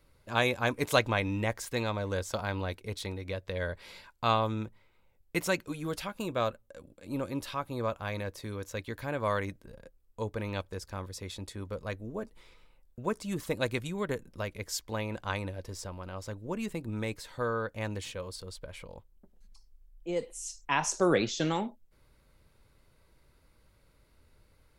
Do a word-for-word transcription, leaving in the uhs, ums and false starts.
I, I'm. It's like my next thing on my list, so I'm like itching to get there. Um, it's like you were talking about, you know, in talking about Aina too. It's like you're kind of already opening up this conversation too. But like, what, what do you think? Like, if you were to like explain Aina to someone else, like, what do you think makes her and the show so special? It's aspirational.